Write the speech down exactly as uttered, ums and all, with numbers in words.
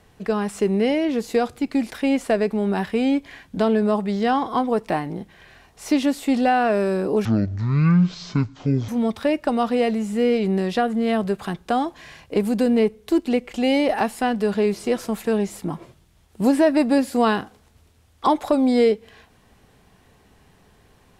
Goas est née, je suis horticultrice avec mon mari dans le Morbihan, en Bretagne. Si je suis là euh, aujourd'hui, c'est pour vous montrer comment réaliser une jardinière de printemps et vous donner toutes les clés afin de réussir son fleurissement. Vous avez besoin, en premier,